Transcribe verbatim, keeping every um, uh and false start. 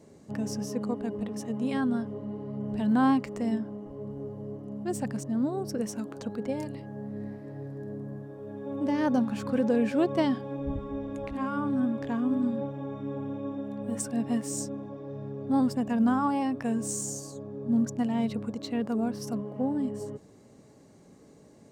kas susikaupė per visą dieną, per naktį, visa, kas ne mūsų, tiesiog po truputėlį. Dedam kažkur į dėžutę, kraunam, kraunam. Viską, kas mums netarnauja, kas mums neleidžia būti čia ir dabar su savo kūnais.